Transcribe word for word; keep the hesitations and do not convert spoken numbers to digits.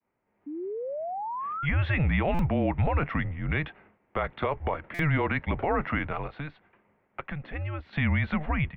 Using the onboard monitoring unit, backed up by periodic laboratory analysis, a continuous series of readings